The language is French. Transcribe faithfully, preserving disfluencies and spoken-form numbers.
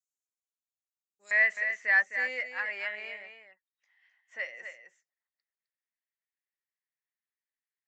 Ouais, c'est c'est assez arriéré. C'est